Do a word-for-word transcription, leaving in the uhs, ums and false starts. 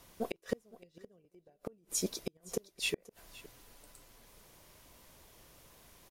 est très engagé dans les débats politiques et intellectuels.